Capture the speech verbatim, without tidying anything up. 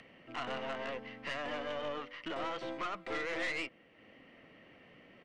I have lost my brain.